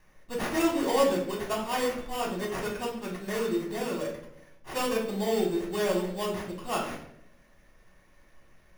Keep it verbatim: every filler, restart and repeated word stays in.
But still the orbit was the highest part of its circumference and its derelict, so that the mold as well as once the crust.